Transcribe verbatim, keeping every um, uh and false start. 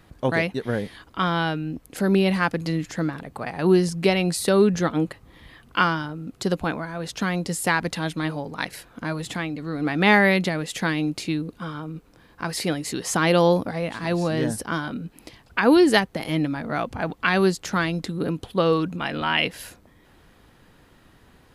Okay, right? Yeah, right. Um, for me, it happened in a traumatic way. I was getting so drunk um, to the point where I was trying to sabotage my whole life. I was trying to ruin my marriage. I was trying to, um, I was feeling suicidal, right? Jeez, I was, yeah. um, I was at the end of my rope. I, I was trying to implode my life.